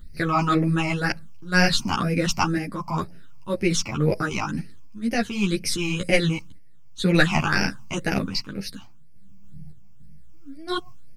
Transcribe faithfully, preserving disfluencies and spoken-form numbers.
opiskelu on ollut meillä läsnä oikeastaan meidän koko opiskeluajan. Mitä fiiliksiä, Elli, sulle herää etäopiskelusta? No